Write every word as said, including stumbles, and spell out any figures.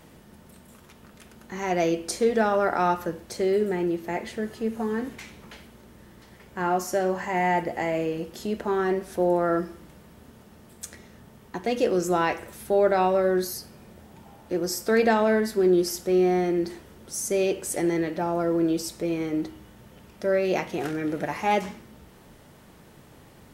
I had a two dollar off of two manufacturer coupon. I also had a coupon for, I think it was like four dollars. It was three dollars when you spend six, and then a dollar when you spend three. I can't remember, but I had